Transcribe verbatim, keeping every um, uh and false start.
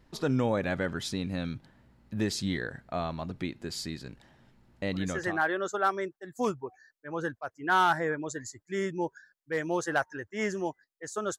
most annoyed I've ever seen him this year um, on the beat this season. And, you know, este escenario no solamente el fútbol, vemos el patinaje, vemos el ciclismo, vemos el atletismo. Esto nos